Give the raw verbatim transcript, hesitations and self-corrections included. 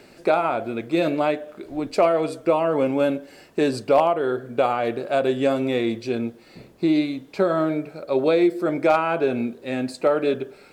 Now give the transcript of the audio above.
God. And again, like with Charles Darwin, when his daughter died at a young age, and he turned away from God and, and started